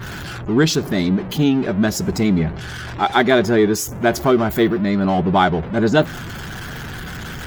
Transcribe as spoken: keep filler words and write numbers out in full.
Rishathaim, king of Mesopotamia. I, I gotta tell you, this that's probably my favorite name in all the Bible. That is nothing